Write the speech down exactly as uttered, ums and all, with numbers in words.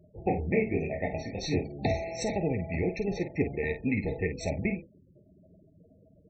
Por medio de la capacitación, sábado veintiocho de septiembre, Lidhotel Sambil.